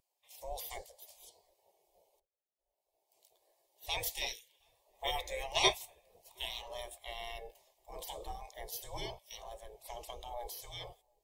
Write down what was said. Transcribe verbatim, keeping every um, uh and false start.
Full sentences. Thanks, Dave. Where do you live? I live in Pontondong and Suwon. I live in Pontondong and Suwon.